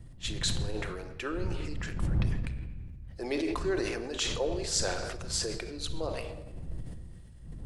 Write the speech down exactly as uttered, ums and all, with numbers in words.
She explained her enduring hatred for Dick, and made it clear to him that she only sat for the sake of his money.